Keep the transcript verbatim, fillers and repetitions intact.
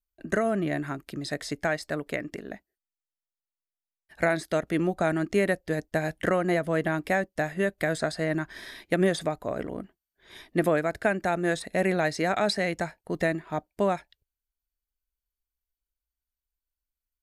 droonien hankkimiseksi taistelukentille. Ransdorpin mukaan on tiedetty, että drooneja voidaan käyttää hyökkäysaseena ja myös vakoiluun. Ne voivat kantaa myös erilaisia aseita, kuten happoa